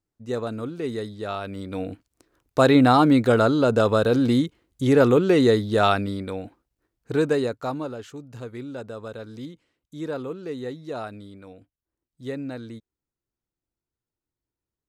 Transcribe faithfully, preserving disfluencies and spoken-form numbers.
ದ್ಯವನೊಲ್ಲೆಯಯ್ಯಾ ನೀನು ಪರಿಣಾಮಿಗಳಲ್ಲದವರಲ್ಲಿ ಇರಲೊಲ್ಲೆಯಯ್ಯಾ ನೀನು ಹೃದಯ ಕಮಲ ಶುದ್ಧವಿಲ್ಲದವರಲ್ಲಿ ಇರಲೊಲ್ಲೆಯಯ್ಯಾ ನೀನು ಎನ್ನಲ್ಲಿ